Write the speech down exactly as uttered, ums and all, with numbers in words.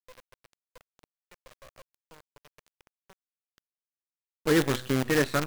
Oye, pues qué interesante.